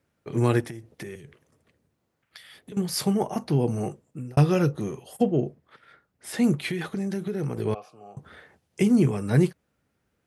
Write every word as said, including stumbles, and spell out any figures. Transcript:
生まれていって、でもその後はもう長らく、ほぼせんきゅうひゃくねんだいぐらいまでは、その絵には何か